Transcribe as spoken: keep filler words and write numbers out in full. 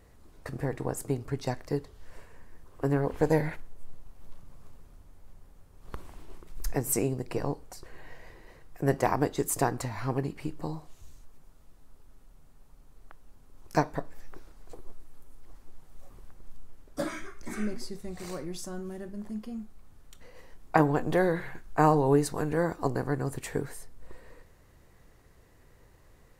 compared to what's being projected when they're over there. And seeing the guilt and the damage it's done to how many people. That part of it. It makes you think of what your son might have been thinking. I wonder, I'll always wonder, I'll never know the truth.